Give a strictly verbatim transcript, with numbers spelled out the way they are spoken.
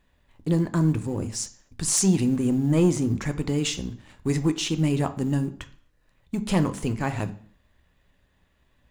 in an under voice, perceiving the amazing trepidation with which she made up the note. "You cannot think I have